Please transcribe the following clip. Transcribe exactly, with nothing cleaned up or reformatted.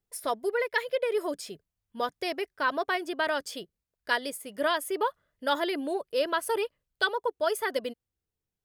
ସବୁବେଳେ କାହିଁକି ଡେରି ହଉଛି? ମତେ ଏବେ କାମ ପାଇଁ ଯିବାର ଅଛି! କାଲି ଶୀଘ୍ର ଆସିବ, ନହେଲେ ମୁଁ ଏ ମାସରେ ତମକୁ ପଇସା ଦେବିନି!